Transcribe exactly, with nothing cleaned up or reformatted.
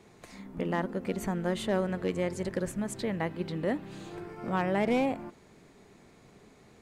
പിള്ളേർക്കൊക്കെ ഒരു സന്തോഷമാകും എന്നൊക്കെ വിചാരിച്ചിട്ട് ക്രിസ്മസ് ട്രീ ഉണ്ടാക്കിയിട്ടുണ്ട്. വളരെ